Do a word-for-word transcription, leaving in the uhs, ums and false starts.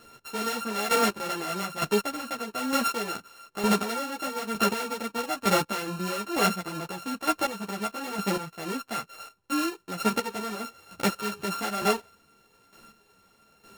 Tenemos a hablar en el programa. Las artistas nos acompañan escena. Cuando ponemos muchas veces canciones de recuerdo, pero también cuando sacando cositas que nosotros ya ponemos en nuestra lista. Y la suerte que tenemos es que este sábado